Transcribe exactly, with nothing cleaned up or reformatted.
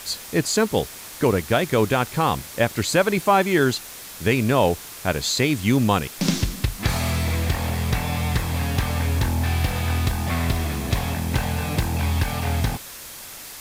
It's simple. Go to geico dot com. After seventy-five years, they know how to save you money.